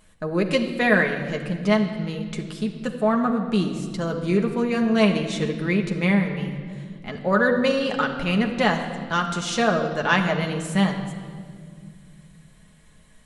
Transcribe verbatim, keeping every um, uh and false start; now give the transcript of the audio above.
A wicked fairy had condemned me to keep the form of a beast till a beautiful young lady should agree to marry me, and ordered me, on pain of death, not to show that I had any sense.